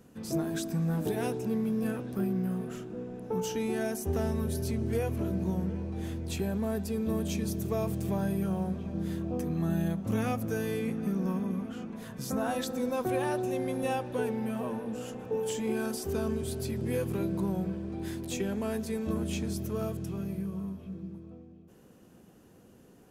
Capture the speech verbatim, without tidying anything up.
Знаешь, ты навряд ли меня поймешь. Лучше я останусь тебе врагом, чем одиночество вдвоем. Ты моя правда и ложь. Знаешь, ты навряд ли меня поймешь. Лучше я останусь тебе врагом, чем одиночество вдвоем.